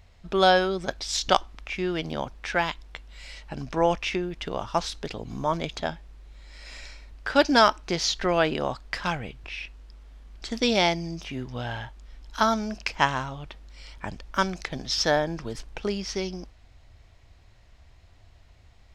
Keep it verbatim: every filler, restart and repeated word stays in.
blow that stopped you in your track and brought you to a hospital monitor, could not destroy your courage. To the end you were uncowed and unconcerned with pleasing